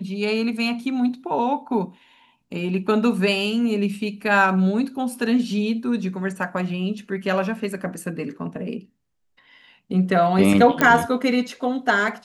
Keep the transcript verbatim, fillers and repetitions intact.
dia ele vem aqui muito pouco. Ele, quando vem, ele fica muito constrangido de conversar com a gente, porque ela já fez a cabeça dele contra ele. Então, esse que é o caso Entendi. que eu queria te contar, que